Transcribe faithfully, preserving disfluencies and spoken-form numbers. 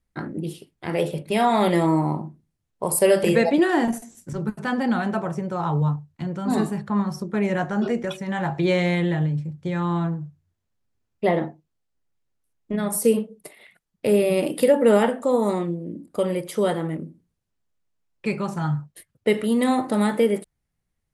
a, dig- a la digestión o, o solo te El hidrata. pepino es supuestamente noventa por ciento agua, entonces Mm, es como súper hidratante y te hace bien a la piel, a la digestión. claro, no, sí. Eh, quiero probar con, con lechuga también. ¿Qué cosa? Pepino, tomate, lechuga.